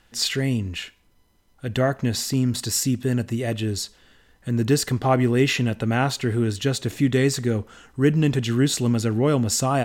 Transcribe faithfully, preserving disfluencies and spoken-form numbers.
It's strange. A darkness seems to seep in at the edges, and the discombobulation at the master who has just a few days ago ridden into Jerusalem as a royal messiah